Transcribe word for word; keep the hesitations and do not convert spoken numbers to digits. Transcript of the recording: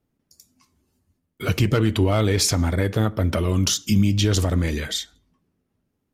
L'equip habitual és samarreta, pantalons i mitges vermelles.